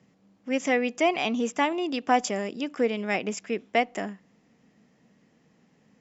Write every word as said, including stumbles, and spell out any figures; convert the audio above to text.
with her return and his timely departure you couldn't write the script better